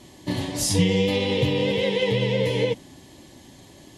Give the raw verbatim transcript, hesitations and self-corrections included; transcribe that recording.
See